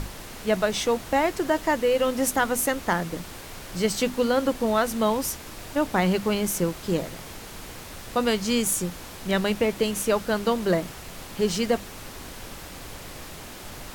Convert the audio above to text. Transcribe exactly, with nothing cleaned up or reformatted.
e abaixou perto da cadeira onde estava sentada. Gesticulando com as mãos, meu pai reconheceu o que era. Como eu disse, minha mãe pertencia ao candomblé, regida